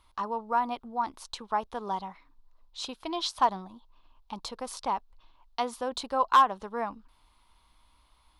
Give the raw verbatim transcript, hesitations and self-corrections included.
I will run at once to write the letter." She finished suddenly, and took a step as though to go out of the room.